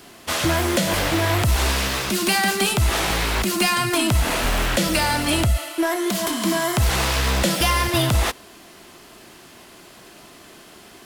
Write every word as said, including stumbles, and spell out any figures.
You got me, you got me, you got me, my love, my, you got me.